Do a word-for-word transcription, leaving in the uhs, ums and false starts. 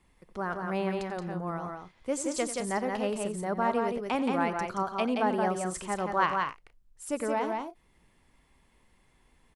Blount Ramto Memorial. This is just another case of nobody with any right to call anybody else's kettle black. Cigarette?